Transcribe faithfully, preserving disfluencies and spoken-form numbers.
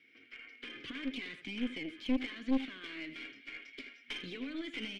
Podcasting since two thousand five. You're listening